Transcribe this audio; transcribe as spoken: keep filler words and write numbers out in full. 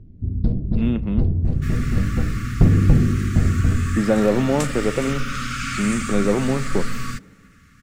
Uhum. Finalizava o monstro, exatamente. Sim, finalizava o monstro, pô.